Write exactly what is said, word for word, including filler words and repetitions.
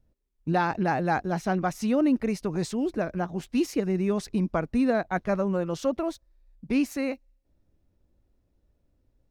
La, la, la, la salvación en Cristo Jesús, la, la justicia de Dios impartida a cada uno de nosotros, dice